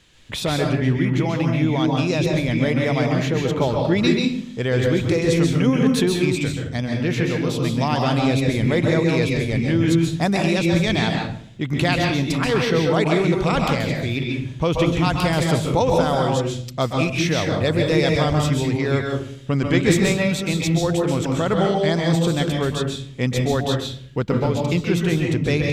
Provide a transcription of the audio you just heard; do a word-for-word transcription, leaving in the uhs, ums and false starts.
Excited to be rejoining you on E S P N Radio. My new show is called Greeny. It airs weekdays from noon to two Eastern. And in addition to listening live on E S P N Radio, E S P N News, and the E S P N app, you can catch the entire show right here in the podcast feed, posting podcasts of both hours of each show. And every day, I promise you will hear from the biggest names in sports, the most credible analysts and experts in sports, with the most interesting debate